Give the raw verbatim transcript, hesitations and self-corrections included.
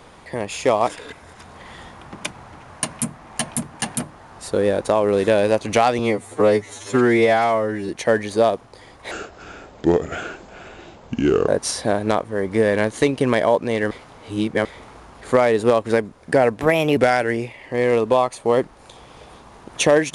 kind of shot. So yeah, that's all it really does. After driving it for like three hours, it charges up. But yeah, that's uh, not very good. And I think in my alternator, he fried as well, because I got a brand new battery right out of the box for it. Charged